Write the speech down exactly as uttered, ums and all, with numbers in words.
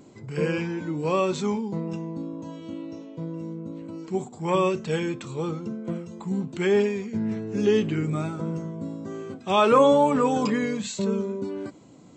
Bel oiseau, pourquoi t'être coupé les deux mains? Allons l'Auguste,